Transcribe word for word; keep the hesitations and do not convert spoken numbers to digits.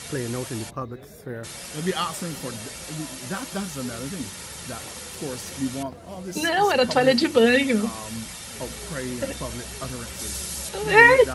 playing out in the public sphere. We'll be asking for that. That's another thing. That of course we want all this. Não, era toalha de banho. Um, of praying public utterances.